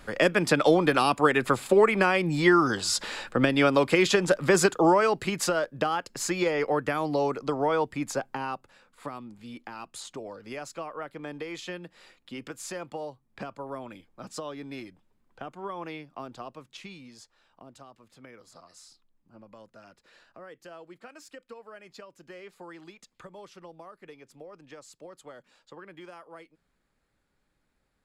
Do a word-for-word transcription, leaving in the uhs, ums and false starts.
Edmonton, owned and operated for forty-nine years. For menu and locations, visit royal pizza dot c a or download the Royal Pizza app from the App Store. The Escott recommendation, keep it simple, pepperoni. That's all you need. Pepperoni on top of cheese on top of tomato sauce. I'm about that. All right, uh, we've kind of skipped over N H L today for elite promotional marketing. It's more than just sportswear, so we're going to do that right now.